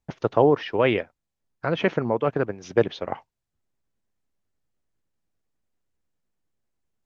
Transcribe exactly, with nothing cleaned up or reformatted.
في تطور شويه. انا شايف الموضوع كده بالنسبه لي بصراحه.